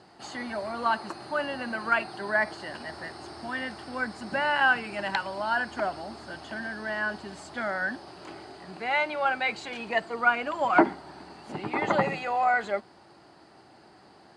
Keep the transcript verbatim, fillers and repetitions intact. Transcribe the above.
Make sure your oarlock is pointed in the right direction. If it's pointed towards the bow, you're going to have a lot of trouble. So turn it around to the stern. And then you want to make sure you get the right oar. So usually the oars are